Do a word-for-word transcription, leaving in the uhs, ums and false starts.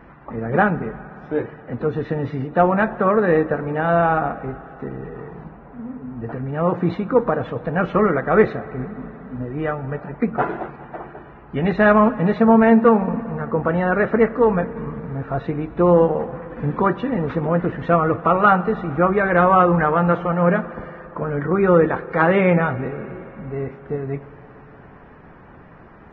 era grande. Sí. Entonces se necesitaba un actor de determinada este, determinado físico para sostener solo la cabeza, que medía un metro y pico. Y en, esa, en ese momento una compañía de refresco me, me facilitó un coche. En ese momento se usaban los parlantes y yo había grabado una banda sonora con el ruido de las cadenas de, de, de, de